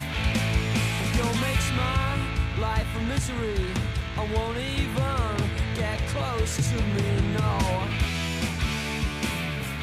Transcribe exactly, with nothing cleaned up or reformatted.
You makes my life a misery. I won't even get close to me, no.